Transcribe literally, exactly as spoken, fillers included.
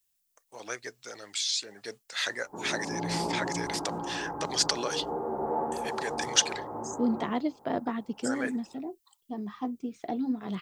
والله بجد أنا مش يعني بجد حاجة حاجة تقرف، حاجة تقرف. طب طب ما تطلّقي، يعني بجد إيه المشكلة؟ وأنت عارف بقى بعد أنا كده مالي. مثلًا لمّا حد يسألهم على